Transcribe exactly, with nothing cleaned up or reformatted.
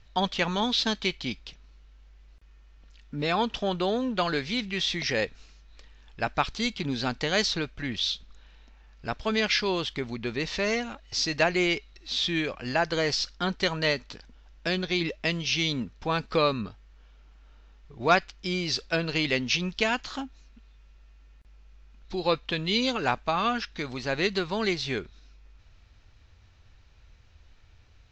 entièrement synthétique. Mais entrons donc dans le vif du sujet, la partie qui nous intéresse le plus. La première chose que vous devez faire, c'est d'aller sur l'adresse internet unreal engine point com What is Unreal Engine quatre pour obtenir la page que vous avez devant les yeux.